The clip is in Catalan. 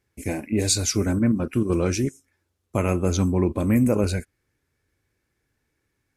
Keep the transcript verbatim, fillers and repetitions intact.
Tècnica i assessorament metodològic per al desenvolupament de les activitats.